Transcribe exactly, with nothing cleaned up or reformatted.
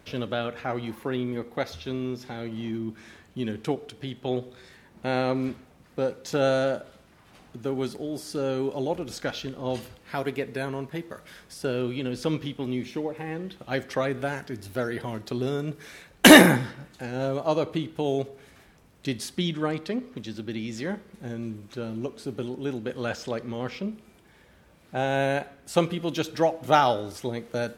about how you frame your questions, how you, you know, talk to people. Um, but uh, there was also a lot of discussion of how to get down on paper. So, you know, some people knew shorthand. I've tried that. It's very hard to learn. uh, other people did speed writing, which is a bit easier and uh, looks a bit, little bit less like Martian. Uh, some people just dropped vowels, like that